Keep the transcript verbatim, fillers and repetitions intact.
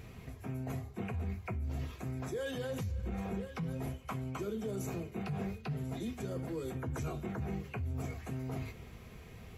Yeah, yeah. Dirty Justin. Eat that boy. Jump.